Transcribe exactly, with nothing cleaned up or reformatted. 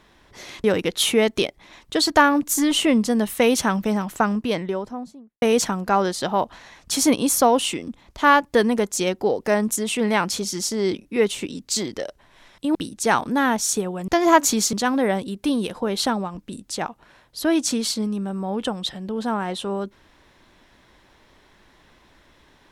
有一个缺点，就是当资讯真的非常非常方便，流通性非常高的时候，其实你一搜寻，它的那个结果跟资讯量其实是越趋一致的。因为比较，那写文，但是他其实紧张的人一定也会上网比较，所以其实你们某种程度上来说，